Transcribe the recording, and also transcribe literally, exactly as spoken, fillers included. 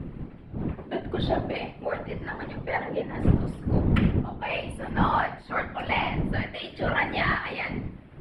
Ba't ko siya, be? Worth it naman yung perang ginastos ko. Okay, sunod. Short ulit. So, ito yung tsura niya. Ayan.